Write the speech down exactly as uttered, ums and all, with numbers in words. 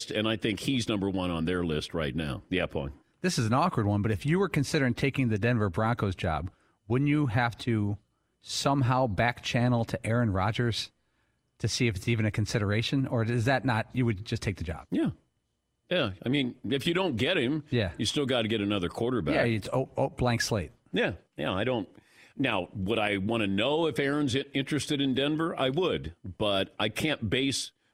and I think he's number one on their list right now. Yeah, Paul. This is an awkward one, but if you were considering taking the Denver Broncos job, wouldn't you have to somehow back channel to Aaron Rodgers to see if it's even a consideration? Or is that not, you would just take the job? Yeah. Yeah. I mean, if you don't get him, yeah. you still got to get another quarterback. Yeah, it's oh, oh, blank slate. Yeah. Yeah, I don't. Now, would I want to know if Aaron's interested in Denver? I would, but I can't base